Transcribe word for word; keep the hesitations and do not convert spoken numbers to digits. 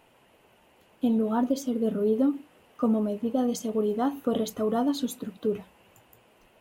En lugar de ser derruido, como medida de seguridad fue restaurada su estructura.